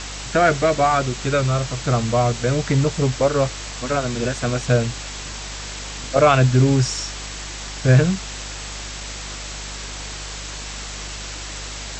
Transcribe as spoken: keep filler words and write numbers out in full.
نستوعب بقى بعض وكده ونعرف اكتر عن بعض بقى. ممكن نخرج بره بره عن المدرسة مثلا، بره عن الدروس، فاهم؟